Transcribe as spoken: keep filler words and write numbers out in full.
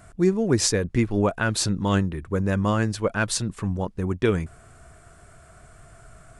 We have always said people were absent-minded when their minds were absent from what they were doing.